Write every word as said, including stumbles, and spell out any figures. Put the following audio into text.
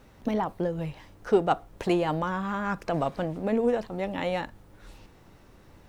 ไม่หลับเลยคือแบบเพลียมากแต่แบบมันไม่รู้จะทำยังไงอะ